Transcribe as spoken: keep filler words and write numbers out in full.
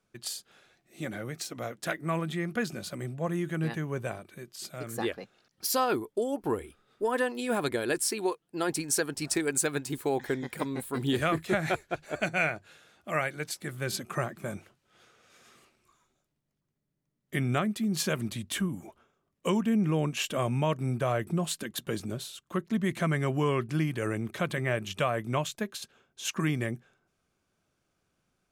It's, you know, it's about technology and business. I mean, what are you going to yeah. do with that? It's um, Exactly. Yeah. So, Aubrey, why don't you have a go? Let's see what nineteen seventy-two and seventy-four can come from you. Okay. All right, let's give this a crack then. In nineteen seventy-two, Odin launched our modern diagnostics business, quickly becoming a world leader in cutting-edge diagnostics, screening,